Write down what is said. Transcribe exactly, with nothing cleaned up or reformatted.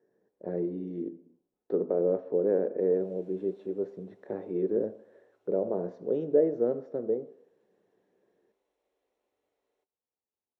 Aí, toda parada lá fora é um objetivo assim de carreira grau máximo. E em dez anos também,